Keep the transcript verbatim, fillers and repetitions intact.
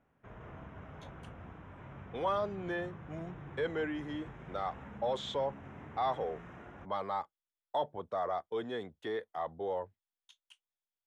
Nwanne m emerighị na ọsọ ahụ mana ọ pụtara onye nke abụọ.